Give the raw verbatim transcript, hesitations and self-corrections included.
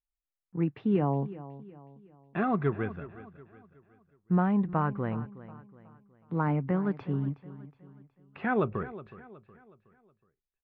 repeal, algorithm, mind-boggling, liability, calibrate,